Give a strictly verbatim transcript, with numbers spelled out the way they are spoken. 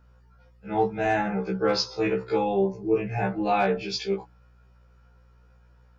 An old man with a breastplate of gold wouldn't have lied just to